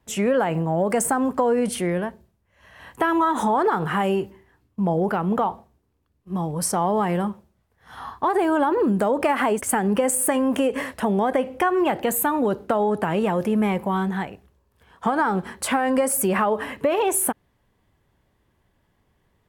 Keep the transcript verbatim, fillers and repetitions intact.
主嚟我嘅心居住呢？答案可能係冇感覺，冇所謂咯。我哋要諗唔到嘅係神嘅聖潔同我哋今日嘅生活到底有啲咩關係？可能唱嘅時候比起神